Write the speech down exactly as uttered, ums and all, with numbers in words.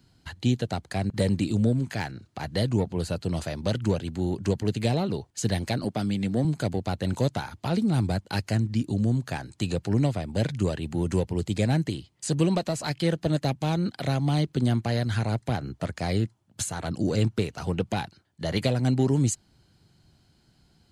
ditetapkan dan diumumkan pada dua puluh satu November dua ribu dua puluh tiga lalu. Sedangkan upah minimum kabupaten kota paling lambat akan diumumkan tiga puluh November dua ribu dua puluh tiga nanti. Sebelum batas akhir penetapan, ramai penyampaian harapan terkait besaran U M P tahun depan. Dari kalangan buruh misalnya,